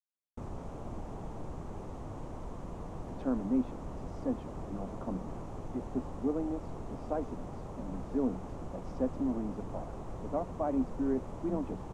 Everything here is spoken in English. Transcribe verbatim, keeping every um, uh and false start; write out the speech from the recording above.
Determination is essential in overcoming them. It's this willingness, decisiveness, and resilience that sets Marines apart. With our fighting spirit, we don't just